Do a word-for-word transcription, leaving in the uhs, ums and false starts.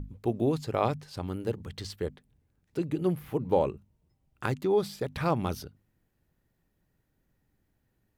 بہٕ گوس راتھ سمندر بٔٹھس پیٹھ تہٕ گِندُم فٹ بال۔ اتہِ اوس سیٹھاہ مزٕ۔